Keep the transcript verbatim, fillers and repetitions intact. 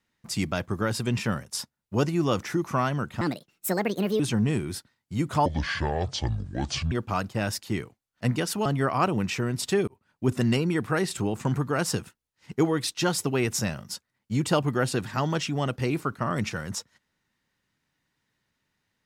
To you by Progressive Insurance. Whether you love true crime or comedy, celebrity interviews or news, you call the shots on what's in your podcast queue. And guess what? On your auto insurance too, with the Name Your Price tool from Progressive. It works just the way it sounds. You tell Progressive how much you want to pay for car insurance.